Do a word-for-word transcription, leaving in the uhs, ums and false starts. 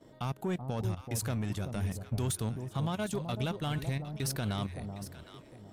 आपको एक पौधा इसका मिल जाता है। दोस्तों, हमारा जो अगला प्लांट है इसका नाम है